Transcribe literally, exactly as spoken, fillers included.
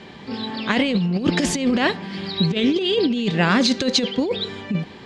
అరే మూర్ఖసేవుడా, వెళ్ళి నీ రాజుతో చెప్పు,